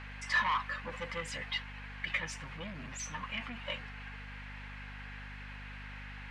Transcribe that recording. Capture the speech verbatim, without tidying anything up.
talk with the desert, because the winds know everything.